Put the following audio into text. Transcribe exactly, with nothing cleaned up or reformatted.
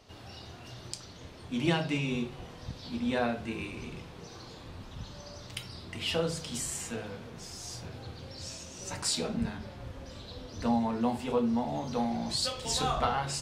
Il y a des, il y a des, des choses qui se, se, s'actionnent dans l'environnement, dans ce qui se passe.